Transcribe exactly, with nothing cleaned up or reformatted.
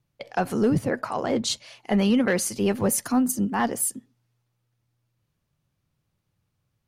of Luther College and the University of Wisconsin-Madison.